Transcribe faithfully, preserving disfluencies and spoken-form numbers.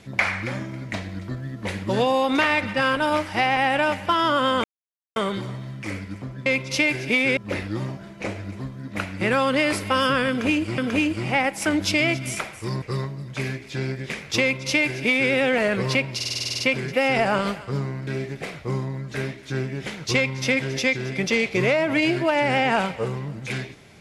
Old MacDonald had a farm, big chick here, and on his farm he he had some chicks, chick chick here and chick chick there, chick chick chick and chicken everywhere.